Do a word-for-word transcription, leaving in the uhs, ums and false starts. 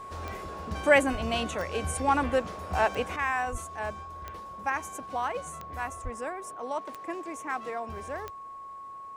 present in nature. It's one of the, uh, it has uh, vast supplies, vast reserves. A lot of countries have their own reserve.